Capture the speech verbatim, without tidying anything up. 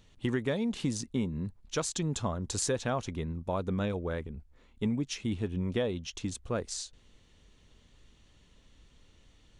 He regained his inn just in time to set out again by the mail wagon, in which he had engaged his place.